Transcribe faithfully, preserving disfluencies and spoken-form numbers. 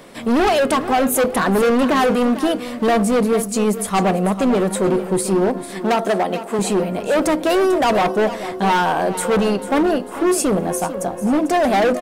यो एउटा कन्सेप्ट हामीले निकाल्दियौं कि लग्जरियस चीज छ भने मात्रै मेरो छोरी खुसी हो, नत्र भने खुसी होइन। एउटा केही नभएको छोरी पनि खुसी हुन सक्छ। Mental health